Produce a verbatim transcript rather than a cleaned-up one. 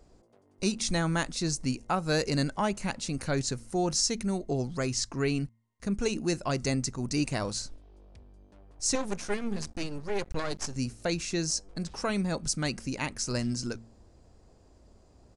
Each now matches the other in an eye-catching coat of Ford Signal or Race Green, complete with identical decals. Silver trim has been reapplied to the fascias, and chrome helps make the axle ends look